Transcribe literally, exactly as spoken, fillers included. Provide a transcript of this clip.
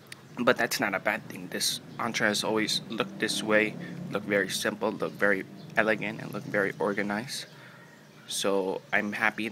But that's not a bad thing. This Entra has always looked this way, looked very simple, looked very elegant, and looked very organized. So I'm happy